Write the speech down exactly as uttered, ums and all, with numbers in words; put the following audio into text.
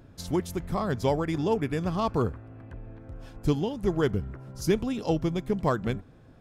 Switch the cards already loaded in the hopper. To load the ribbon, simply open the compartment